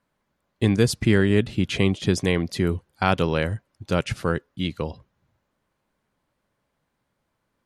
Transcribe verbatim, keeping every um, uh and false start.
In this period he changed his name to Adelaer, Dutch for eagle.